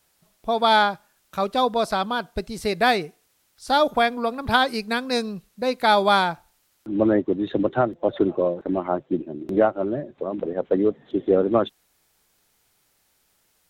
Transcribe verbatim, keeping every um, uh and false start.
เพราะว่าเขาเจ้าบ่สามารถปฏิเสธได้ชาวแขวงหลวงน้ำทาอีกนางหนึ่งได้กล่าวว่ามันในกฎที่สมทานพอชนก็สมาหากินกันยากกันแหละเพราะว่าบ่ได้รับประโยชน์เสียๆได้มา